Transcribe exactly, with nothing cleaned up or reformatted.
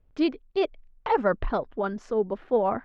Did it ever pelt one so before?